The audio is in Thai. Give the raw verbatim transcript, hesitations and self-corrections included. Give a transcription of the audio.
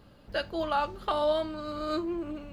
แต่กูรักเขาอะมึง